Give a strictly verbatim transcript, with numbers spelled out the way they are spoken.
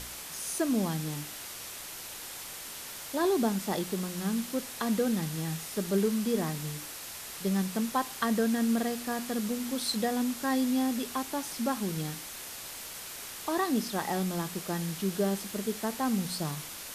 semuanya. Lalu bangsa itu mengangkut adonannya sebelum diraih, dengan tempat adonan mereka terbungkus dalam kainnya di atas bahunya. Orang Israel melakukan juga seperti kata Musa,